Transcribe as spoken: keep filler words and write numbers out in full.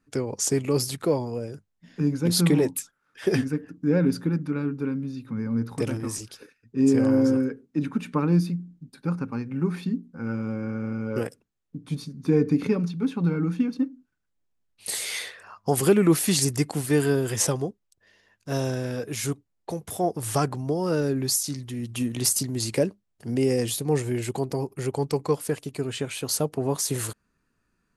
Exactement. C'est l'os du corps, en vrai. Le Exactement. squelette Exact. Ouais, le squelette de la, de la musique, on est, on est trop de la d'accord. musique. Et, C'est vraiment ça. euh, et du coup, tu parlais aussi, tout à l'heure, tu as parlé de Lofi. Euh, Ouais. tu t'es- t'écris un petit peu sur de la Lofi aussi? En vrai, le lofi, je l'ai découvert euh, récemment. Euh, je comprends vaguement euh, le style du, du- le style musical, mais euh, justement, je vais, je compte, en- je compte encore faire quelques recherches sur ça pour voir si